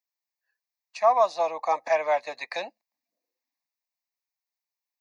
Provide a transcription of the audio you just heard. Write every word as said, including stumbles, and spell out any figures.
Çawa zarokan perwerde dikin?